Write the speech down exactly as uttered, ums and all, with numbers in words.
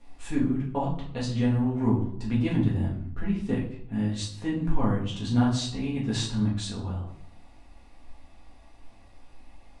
Food ought, as a general rule, to be given to them pretty thick, as thin porridge does not stay the stomach so well.